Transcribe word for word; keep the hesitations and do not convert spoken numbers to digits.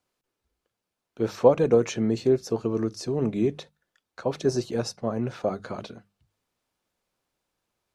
Bevor der deutsche Michel zur Revolution geht, kauft er sich erst mal eine Fahrkarte.